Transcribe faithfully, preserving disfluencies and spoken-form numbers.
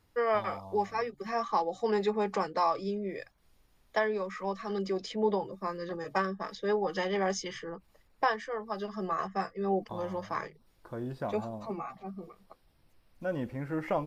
是我法语不太好，我后面就会转到英语，但是有时候他们就听不懂的话，那就没办法。所以我在这边其实办事的话就很麻烦，因为我不会说法语，可以想象，就很麻烦很麻烦。那你平时上